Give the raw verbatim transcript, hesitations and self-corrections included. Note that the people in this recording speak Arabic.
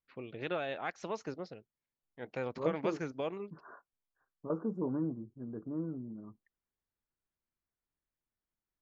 فل غير عكس فاسكيز مثلا. يعني انت لو تقارن فاسكيز فاسكيز بارنولد. فاسكيز ومندي الاثنين